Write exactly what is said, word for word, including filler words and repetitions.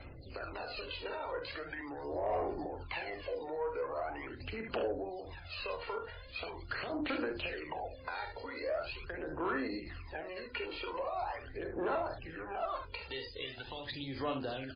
The message now, it's going to be more long, more painful, more deranged. People will suffer. So come to the table, acquiesce, and agree, and you can survive. If not, you're not. This is the Fox News Rundown.